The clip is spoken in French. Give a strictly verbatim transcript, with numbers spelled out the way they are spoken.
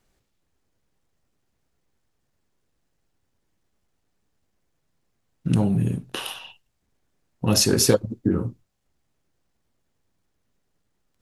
Non, mais ouais, c'est c'est ridicule, hein.